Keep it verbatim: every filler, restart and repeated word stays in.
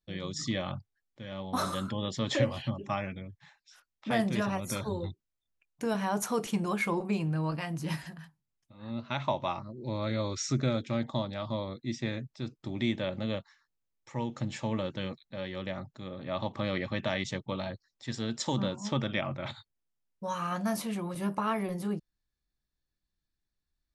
的游戏啊。对啊，我们人多的时候去对，玩那种大人的派那你就还对什么的。凑，对，还要凑挺多手柄的，我感觉。嗯，还好吧。我有四个 Joy-Con，然后一些就独立的那个 Pro Controller 的，呃，有两个，然后朋友也会带一些过来，其实凑得凑哦，得了的。哇，那确实，我觉得八人就